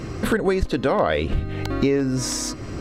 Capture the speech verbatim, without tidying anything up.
Different Ways to Die is